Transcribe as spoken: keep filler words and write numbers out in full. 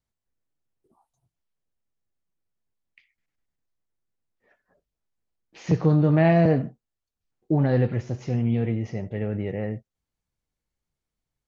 Secondo me una delle prestazioni migliori di sempre, devo dire.